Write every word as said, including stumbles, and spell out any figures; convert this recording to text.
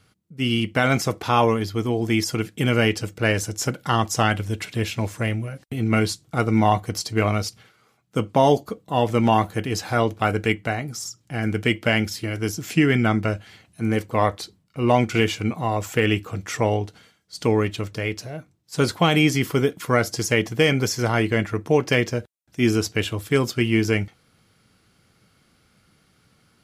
the balance of power is with all these sort of innovative players that sit outside of the traditional framework. In most other markets, to be honest, the bulk of the market is held by the big banks. And the big banks, you know, there's a few in number, and they've got a long tradition of fairly controlled storage of data. So it's quite easy for the, for us to say to them, this is how you're going to report data. These are the special fields we're using.